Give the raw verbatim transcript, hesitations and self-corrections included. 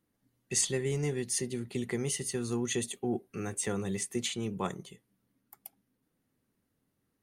Після війни відсидів кілька місяців за участь у «націоналістичній банді».